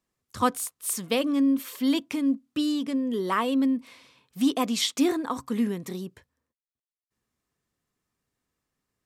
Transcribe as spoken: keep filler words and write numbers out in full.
Trotz Zwängen, Flicken, Biegen, Leimen, wie er die Stirn auch glühend rieb.